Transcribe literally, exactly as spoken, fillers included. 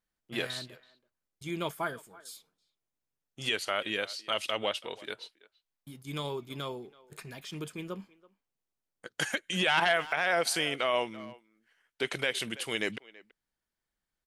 Yes. And do you know Fire Force? Yes, I yes I've I watched both. Yes. Do you know do you know the connection between them? Yeah, I have I have seen um the connection between it.